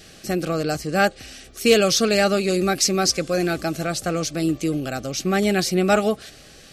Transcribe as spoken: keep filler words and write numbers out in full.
Centro de la ciudad, cielo soleado y hoy máximas que pueden alcanzar hasta los veintiún grados. Mañana, sin embargo,